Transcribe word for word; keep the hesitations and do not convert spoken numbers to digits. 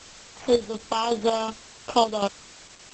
is the father called a